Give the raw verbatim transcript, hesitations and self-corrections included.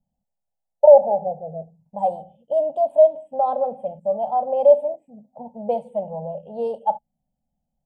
ओ हो हो हो हो भाई, इनके फ्रेंड्स नॉर्मल फ्रेंड्स हो गए और मेरे फ्रेंड्स बेस्ट फ्रेंड हो गए ये अब।